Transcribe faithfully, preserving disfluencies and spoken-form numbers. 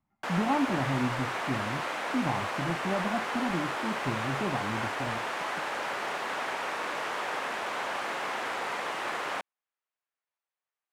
Durante la realizzazione, si valse del collaboratore dello scultore Giovanni De Foresti.